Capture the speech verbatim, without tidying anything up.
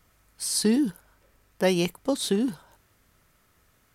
Su. Det gikk på su.